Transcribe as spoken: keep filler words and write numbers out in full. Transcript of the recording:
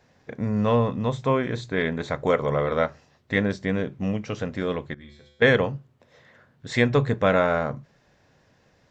No, no estoy este, en desacuerdo, la verdad. Tienes, tiene mucho sentido lo que dices, pero siento que para,